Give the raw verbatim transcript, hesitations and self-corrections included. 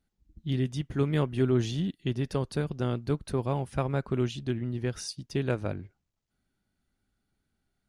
Il est diplômé en biologie et détenteur d'un doctorat en pharmacologie de l'Université Laval.